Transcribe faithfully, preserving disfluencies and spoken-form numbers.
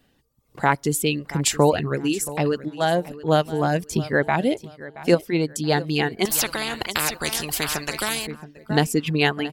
practicing control and release, I would love, love, love to hear about it. Feel free to D M me on Instagram at Breaking Free from the Grind. Message me on LinkedIn